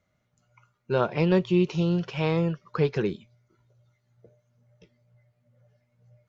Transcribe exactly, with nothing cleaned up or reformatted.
The energy thing came quickly.